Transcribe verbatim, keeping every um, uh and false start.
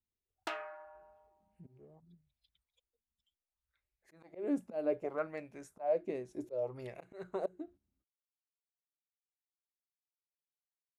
No. Siento que no está, la que realmente está, que es, está dormida.